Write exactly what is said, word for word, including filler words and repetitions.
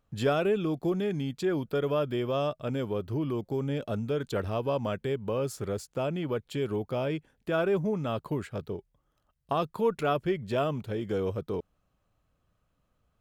જ્યારે લોકોને નીચે ઉતરવા દેવા અને વધુ લોકોને અંદર ચઢાવવા માટે બસ રસ્તાની વચ્ચે રોકાઈ ત્યારે હું નાખુશ હતો. આખો ટ્રાફિક જામ થઈ ગયો હતો.